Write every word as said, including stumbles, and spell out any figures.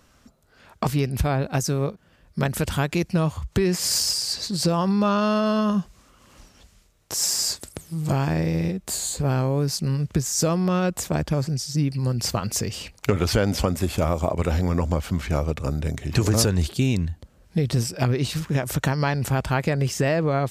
Auf jeden Fall. Also mein Vertrag geht noch bis Sommer zweitausend, bis Sommer zweitausendsiebenundzwanzig. Ja, das wären zwanzig Jahre, aber da hängen wir noch mal fünf Jahre dran, denke ich. Du willst doch nicht gehen. Nee, das, aber ich kann meinen Vertrag ja nicht selber